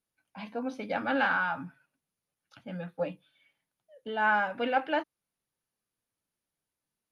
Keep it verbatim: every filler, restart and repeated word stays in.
Ay, ¿cómo se llama la? Se me fue. La, pues la plaza